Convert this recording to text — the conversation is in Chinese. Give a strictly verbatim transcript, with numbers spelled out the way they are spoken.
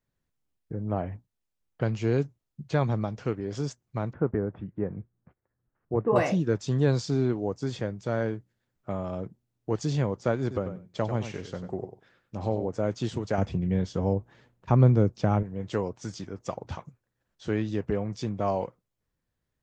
原来感觉这样还蛮特别，是蛮特别的体验。我我自己对，的经验是我之前在呃，我之前有在日本交换学生过，然后我在寄宿家庭里面的时候，他们的家里面就有自己的澡堂，所以也不用进到